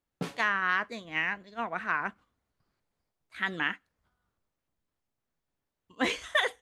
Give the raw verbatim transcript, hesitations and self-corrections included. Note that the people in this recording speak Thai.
การ์ดอย่างเงี้ยนึกออกปะคะทันไหมะ